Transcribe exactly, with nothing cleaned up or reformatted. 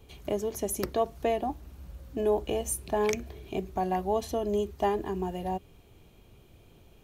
Es dulcecito, pero no es tan empalagoso ni tan amaderado.